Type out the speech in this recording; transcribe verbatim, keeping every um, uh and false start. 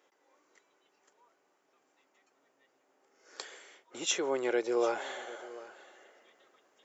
ничего не родила